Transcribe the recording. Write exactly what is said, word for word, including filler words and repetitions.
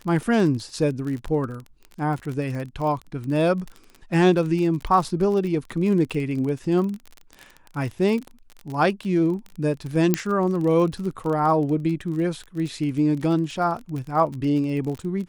"My friends," said the reporter, after they had talked of Neb, and of the impossibility of communicating with him, "I think, like you, that to venture on the road to the corral would be to risk receiving a gunshot without being able to return.